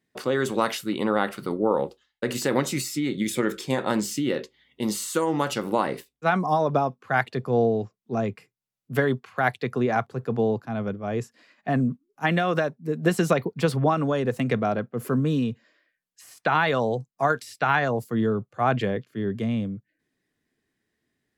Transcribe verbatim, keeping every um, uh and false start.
players will actually interact with the world. Like you said, once you see it, you sort of can't unsee it in so much of life. I'm all about practical, like very practically applicable kind of advice. And I know that th- this is like just one way to think about it. But for me, style, art style for your project, for your game,